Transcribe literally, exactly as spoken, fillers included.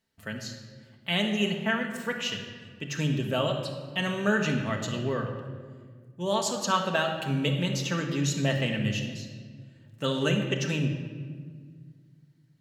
and the inherent friction between developed and emerging parts of the world. We'll also talk about commitments to reduce methane emissions, the link between